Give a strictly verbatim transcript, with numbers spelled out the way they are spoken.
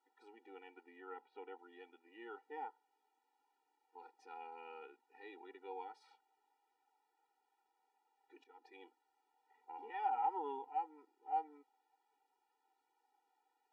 because we do an end of the year episode every end of the year. Yeah. But, uh, hey, way to go, us. Good job, team. Um, yeah, I'm a little, I'm, I'm,